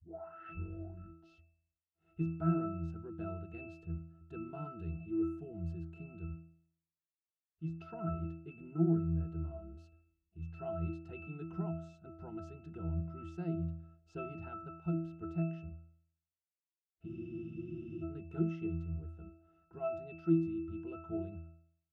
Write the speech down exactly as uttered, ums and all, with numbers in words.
His barons have rebelled against him, demanding he reforms his kingdom. He's tried ignoring their demands. He's tried taking the cross and promising to go on crusade so he'd have the Pope's protection. He's negotiating with them, granting a treaty people are calling